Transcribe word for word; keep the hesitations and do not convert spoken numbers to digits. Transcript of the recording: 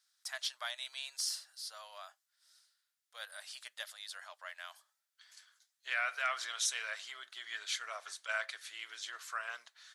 tension by any means. So, uh, but uh, he could definitely use our help right now. Yeah, I was going to say that he would give you the shirt off his back if he was your friend.